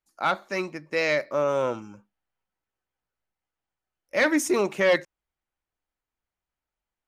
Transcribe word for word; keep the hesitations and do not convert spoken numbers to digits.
I think that that um every single character